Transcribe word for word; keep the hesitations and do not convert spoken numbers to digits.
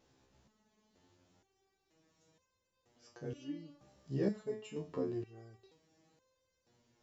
Скажи, я хочу полежать.